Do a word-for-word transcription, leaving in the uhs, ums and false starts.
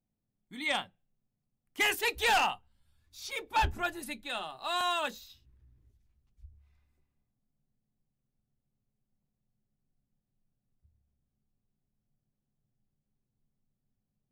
윌리안 개새끼야! 씨발 브라질 새끼야! 아 씨.